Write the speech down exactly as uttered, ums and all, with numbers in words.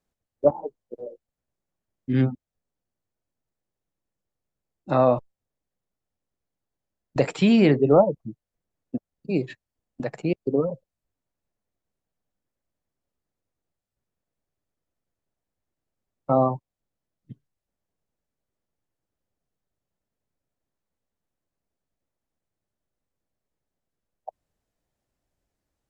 واحد. مم. اه، ده كتير دلوقتي. كتير. ده كتير دلوقتي. اه.